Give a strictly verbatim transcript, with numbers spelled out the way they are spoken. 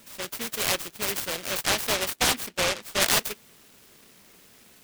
for teacher education is also responsible for education